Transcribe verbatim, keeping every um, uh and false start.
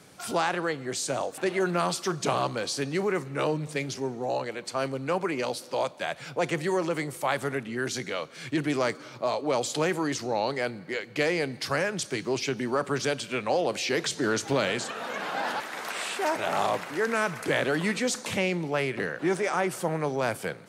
flattering yourself that you're Nostradamus and you would have known things were wrong at a time when nobody else thought that. Like if you were living five hundred years ago, you'd be like, uh, well, slavery's wrong and gay and trans people should be represented in all of Shakespeare's plays. Shut up, you're not better, you just came later. You're the iPhone eleven.